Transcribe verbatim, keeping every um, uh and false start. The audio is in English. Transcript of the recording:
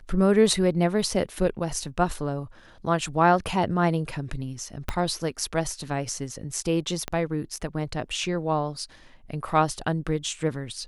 Promoters who had never set foot west of Buffalo launched wildcat mining companies and parcel express devices and stages by routes that went up sheer walls and crossed unbridged rivers.